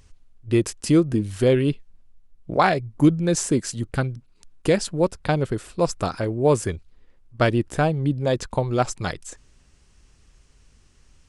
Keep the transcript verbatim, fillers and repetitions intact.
did till the very, why goodness sakes, you can guess what kind of a fluster I was in by the time midnight come last night.